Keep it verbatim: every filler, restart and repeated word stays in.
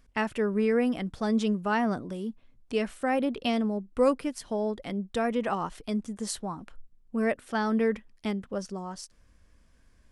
After rearing and plunging violently, the affrighted animal broke its hold and darted off into the swamp, where it floundered and was lost.